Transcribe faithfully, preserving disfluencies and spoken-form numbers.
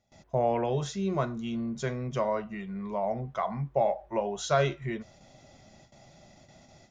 何老師問現正在元朗錦壆路西薈